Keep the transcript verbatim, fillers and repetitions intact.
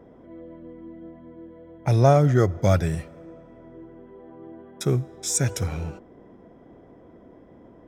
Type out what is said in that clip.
Allow your body to settle.